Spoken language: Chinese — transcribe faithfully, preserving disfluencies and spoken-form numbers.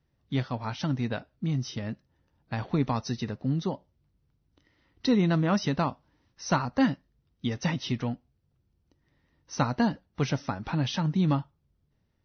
耶和华上帝的面前来汇报自己的工作。这里呢描写到撒旦也在其中。撒旦不是反叛了上帝吗？